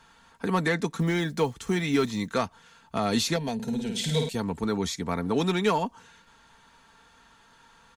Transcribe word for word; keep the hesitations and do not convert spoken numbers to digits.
하지만 내일 또 금요일 또 토요일이 이어지니까 아, 이 시간만큼은 좀 즐겁게 한번 보내보시기 바랍니다. 오늘은요.